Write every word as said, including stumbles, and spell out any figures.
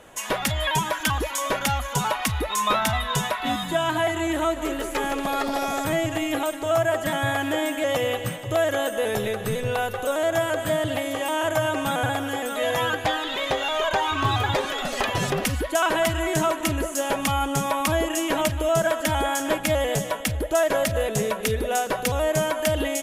चाहरी हो दिल से मनारी हो तोरा जान गे तोरा दिल दिल तोरा दिल यार मान गे चाहरी हो दिल से मनारी हो तोरा जान गे तोरा दिल दिल तोरा